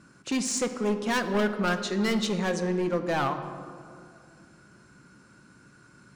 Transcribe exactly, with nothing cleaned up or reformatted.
She's sickly, can't work much, and then she has her needle gal.